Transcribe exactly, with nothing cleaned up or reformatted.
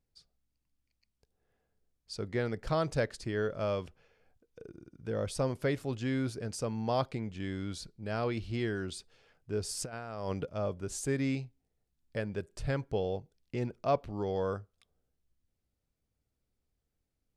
So again, in the context here of uh, there are some faithful Jews and some mocking Jews, now he hears the sound of the city and the temple in uproar